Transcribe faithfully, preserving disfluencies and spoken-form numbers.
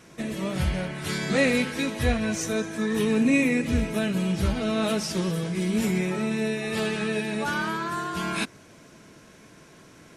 मैं एक प्यासा तू नींद बन जा सोइए।